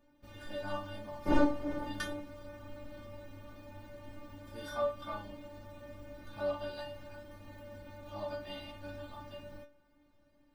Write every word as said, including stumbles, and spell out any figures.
เคยเล่าให้หมอฟังคือเขาเขาทะเลาะกันแหละครับพ่อกับแม่ก็ทะเลาะกัน